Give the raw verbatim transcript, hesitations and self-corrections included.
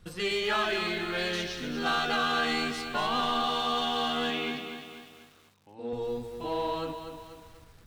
The Irish lad I spy.